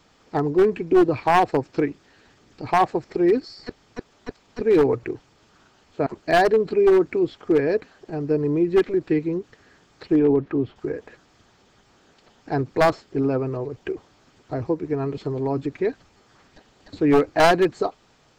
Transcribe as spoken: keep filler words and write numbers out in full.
I'm going to do the half of three. The half of three is three over two. So I'm adding three over two squared and then immediately taking three over two squared and plus eleven over two. I hope you can understand the logic here. So your add it up